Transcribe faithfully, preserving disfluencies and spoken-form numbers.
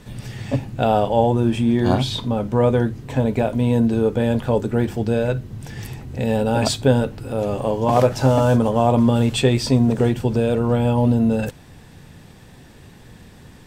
uh, all those years. Uh-huh. My brother kind of got me into a band called the Grateful Dead, and I spent uh, a lot of time and a lot of money chasing the Grateful Dead around in the